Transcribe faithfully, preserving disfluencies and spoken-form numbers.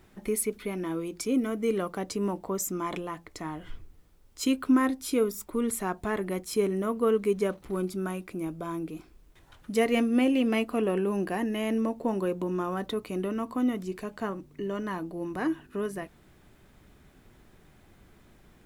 Nyathi Cyprian Awiti nodhi loka timo kos mar laktar. Chik mar chiew skul saa apar gachiel nogol gi japuonj Mike Nyabange. Jariemb meli Michael Olunga ne en mokwongo e Bomawato kendo nokonyo ji kaka Lona Agumba, Rosa